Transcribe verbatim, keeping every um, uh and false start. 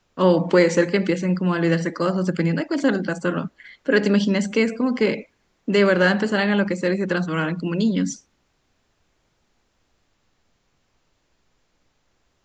O puede ser que empiecen como a olvidarse cosas, dependiendo de cuál sea el trastorno. Pero te imaginas que es como que de verdad empezaran a enloquecer y se transformaran como niños.